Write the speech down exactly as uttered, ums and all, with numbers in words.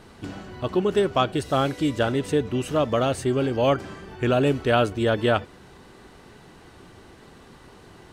हुकूमत पाकिस्तान की जानिब से दूसरा बड़ा सिविल अवार्ड हिलाल इम्तियाज़ दिया गया।